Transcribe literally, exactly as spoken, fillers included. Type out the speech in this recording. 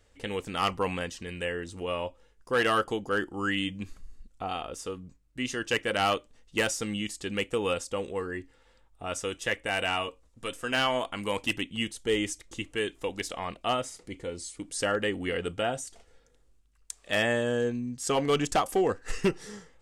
Again, with an honorable mention in there as well. Great article, great read. Uh, so be sure to check that out. Yes, some Utes did make the list, don't worry. Uh, so check that out. But for now, I'm going to keep it Utes-based, keep it focused on us, because Swoop Saturday, we are the best. And so I'm going to do top four.